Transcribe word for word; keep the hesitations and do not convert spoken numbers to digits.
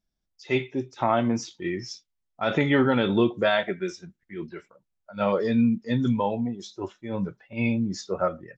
take the time and space, I think you're gonna look back at this and feel different. I know in in the moment you're still feeling the pain, you still have the